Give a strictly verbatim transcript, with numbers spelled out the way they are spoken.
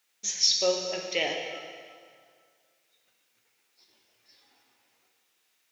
spoke of death.